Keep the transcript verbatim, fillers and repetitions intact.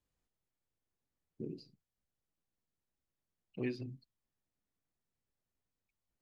Pois, pois é.